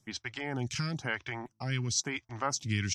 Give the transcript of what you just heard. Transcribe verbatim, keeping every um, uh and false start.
began in contacting Iowa State investigators